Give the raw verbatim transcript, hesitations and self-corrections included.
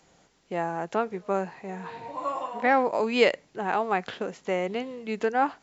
ya I don't want people ya very weird like all my clothes there then you don't know